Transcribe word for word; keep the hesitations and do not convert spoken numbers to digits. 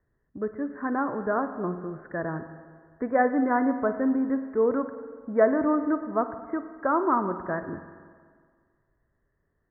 بہٕ چھُس ہنا اُداس محسوٗس کران تِکیازِ میانہِ پسندیدٕ سٹورُک یلہٕ روزنُک وقت چھُ کم آمُت کرنہٕ۔